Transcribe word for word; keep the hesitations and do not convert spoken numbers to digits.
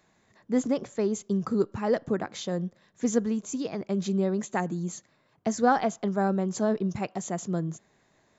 This next phase include pilot production, feasibility and engineering studies, as well as environmental impact assessments.